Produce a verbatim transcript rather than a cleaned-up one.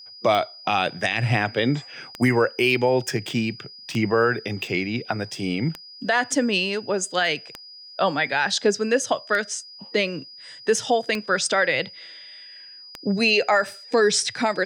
but uh, that happened. We were able to keep T-Bird and Katie on the team. That to me was like, oh my gosh. Because when this whole first thing, this whole thing first started, we, our first conversation